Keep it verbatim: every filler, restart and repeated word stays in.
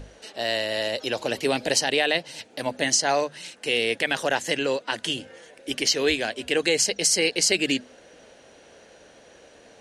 eh, y los colectivos empresariales hemos pensado que qué mejor hacerlo aquí y que se oiga. Y creo que ese, ese, ese grito